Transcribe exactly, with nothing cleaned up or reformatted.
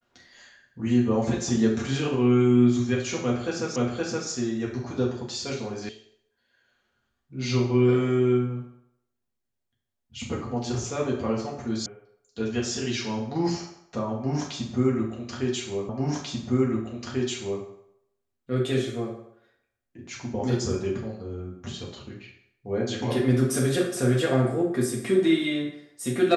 Oui, bah, en fait, c'est il y a plusieurs, heu, ouvertures, mais après ça c'est après ça c'est il y a beaucoup d'apprentissage dans les é genre, Ouais. heu, je sais pas comment dire ça, mais par exemple, heu, si l'adversaire il joue un move, tu as un move qui peut le contrer, tu vois? Un move qui peut le contrer, tu vois? OK, je vois. Et du coup, bah, en fait, Mais ça va dépendre de plusieurs trucs. Ouais, dis-moi? OK, mais donc ça veut dire ça veut dire en gros que c'est que des c'est que de la